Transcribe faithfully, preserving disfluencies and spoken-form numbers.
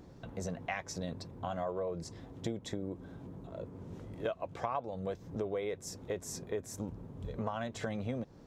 is an accident on our roads due to uh, a problem with the way it's it's it's monitoring humans.